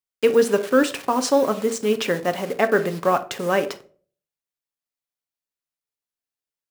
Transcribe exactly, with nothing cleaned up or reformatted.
It was the first fossil of this nature that had ever been brought to light.